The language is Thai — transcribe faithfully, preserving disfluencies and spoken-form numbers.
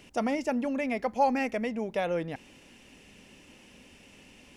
จะไม่ให้ฉันยุ่งได้ไงก็พ่อแม่แกไม่ดูแกเลยเนี่ย